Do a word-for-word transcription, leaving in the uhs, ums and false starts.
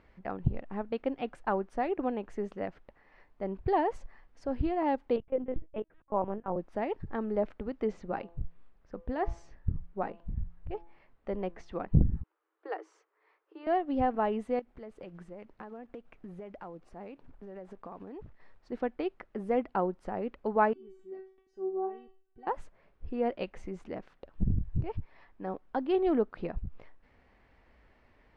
down here. I have taken x outside, one x is left. Then plus, so here I have taken this x common outside, I am left with this y. So plus y. Okay, the next one plus, here we have yz plus xz. I'm going to take z outside, z as a common. So if I take z outside, y is left. So y plus, here x is left. Okay, now again you look here.